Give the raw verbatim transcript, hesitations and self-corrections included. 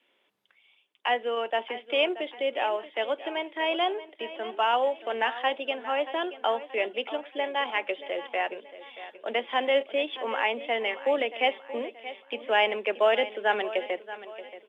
Also das System besteht aus Ferrozementteilen, die zum Bau von nachhaltigen Häusern auch für Entwicklungsländer hergestellt werden. Und es handelt sich um einzelne hohle Kästen, die zu einem Gebäude zusammengesetzt sind.